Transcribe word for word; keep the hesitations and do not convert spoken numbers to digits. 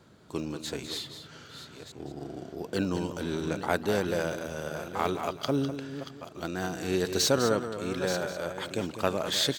يكون متسيس، وأنه العدالة على الأقل أنا يتسرب إلى أحكام القضاء الشك